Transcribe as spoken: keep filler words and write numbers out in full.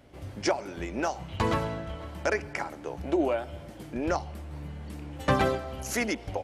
Jolly, no. Riccardo. due. No. Filippo.